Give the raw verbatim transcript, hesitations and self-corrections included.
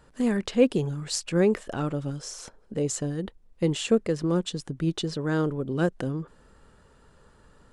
"They are taking our strength out of us," they said, and shook as much as the beeches around would let them.